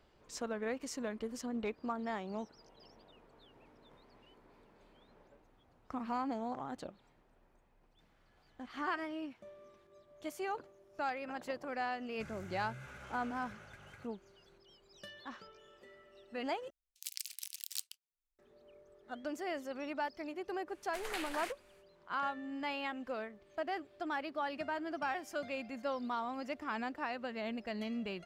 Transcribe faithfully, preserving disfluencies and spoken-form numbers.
ऐसा लग रहा है किसी लड़के के साथ डेट मारने आई हूँ। कहाँ हो? आ जाओ। हाँ नहीं, कैसी हो? सॉरी मुझे थोड़ा लेट हो गया। um, हाँ नहीं, अब तुमसे ज़रूरी बात करनी थी। तुम्हें कुछ चाहिए मैं मंगवा दूँ? um, नहीं, आई एम गुड। पता है तुम्हारी कॉल के बाद मैं दोबारा सो गई थी तो मामा मुझे खाना खाए बगैर निकलने नहीं दे